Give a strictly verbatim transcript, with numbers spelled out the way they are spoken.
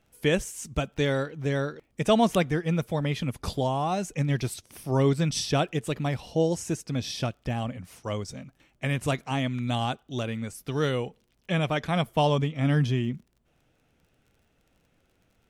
fists, but they're they're it's almost like they're in the formation of claws and they're just frozen shut. It's like my whole system is shut down and frozen. And it's like I am not letting this through. And if I kind of follow the energy